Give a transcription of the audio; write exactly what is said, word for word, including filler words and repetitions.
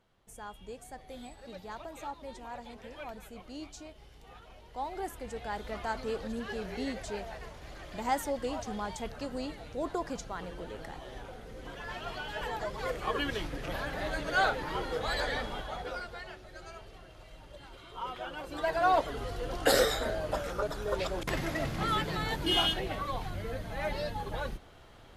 साफ देख सकते हैं कि ज्ञापन सौंपने जा रहे थे और इसी बीच कांग्रेस के जो कार्यकर्ता थे उन्हीं के बीच बहस हो गई, झुमा झटके हुई फोटो खिंचवाने को लेकर।